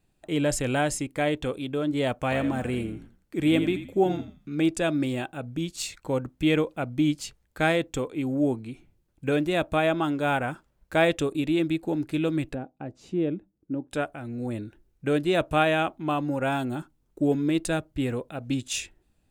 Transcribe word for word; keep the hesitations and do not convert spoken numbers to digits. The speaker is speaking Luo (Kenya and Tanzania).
ila Selasi kaeto idonje e apaya mar ring. Riembi kuom mita mia abich kod piero abich kaeto iwuogi. Donje e apaya Mangara kaeto iriembi kuom kilomita achiel nukta ang'wen. Donje e apaya ma Murang'a kuom mita piero abich.